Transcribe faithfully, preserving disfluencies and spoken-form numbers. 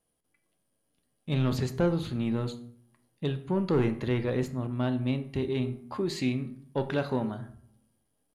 En los Estados Unidos, el punto de entrega es normalmente en Cushing, Oklahoma.